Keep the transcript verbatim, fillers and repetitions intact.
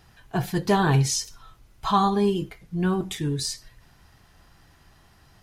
A Fadais, polygnotus.